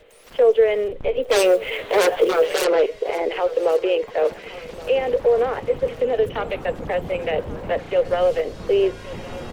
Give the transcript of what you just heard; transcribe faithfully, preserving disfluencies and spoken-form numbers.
children, anything that has to do with families and health and well-being. So, and or not, if this is another topic that's pressing that, that feels relevant, please